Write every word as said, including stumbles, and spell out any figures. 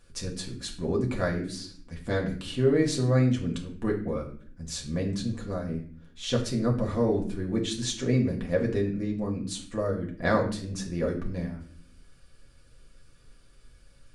To, to explore the caves, they found a curious arrangement of brickwork and cement and clay, shutting up a hole through which the stream had evidently once flowed out into the open air.